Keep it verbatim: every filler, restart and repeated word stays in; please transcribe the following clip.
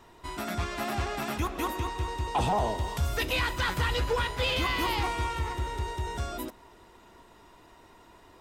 Aha. Sikia sasa nikuambie.